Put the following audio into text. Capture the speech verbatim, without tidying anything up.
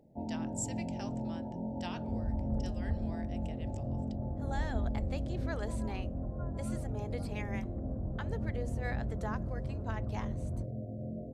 dot civic health month dot org to learn more and get involved. Hello, and thank you for listening. This is Amanda Tarrant. I'm the producer of the Doc Working Podcast.